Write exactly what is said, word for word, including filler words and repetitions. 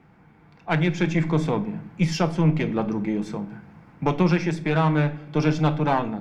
a nie przeciwko sobie i z szacunkiem dla drugiej osoby. Bo to, że się spieramy, to rzecz naturalna.